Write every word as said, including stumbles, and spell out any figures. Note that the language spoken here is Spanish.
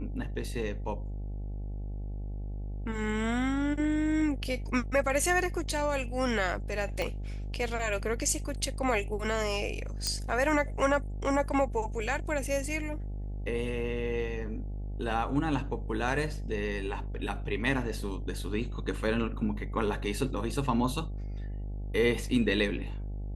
una especie de pop. Mm, que me parece haber escuchado alguna, espérate, qué raro, creo que sí escuché como alguna de ellos. A ver, una, una, una como popular, por así decirlo. Eh, la, una de las populares, de las, las primeras de su, de su disco, que fueron como que con las que hizo, los hizo famosos, es Indeleble.